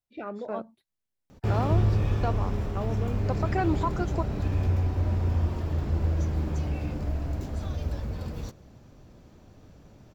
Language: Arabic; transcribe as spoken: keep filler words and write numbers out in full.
ماشي على ف النقط. اه طبعا. اه والله طب بجد. فاكره المحقق و-